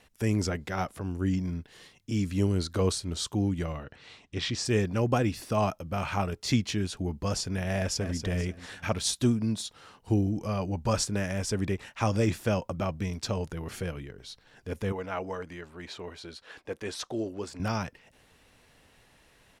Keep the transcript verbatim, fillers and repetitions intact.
things I got from reading Eve Ewing's Ghost in the Schoolyard. And she said nobody thought about how the teachers who were busting their ass every day, how the students who uh, were busting their ass every day, how they felt about being told they were failures, that they were not worthy of resources, that their school was not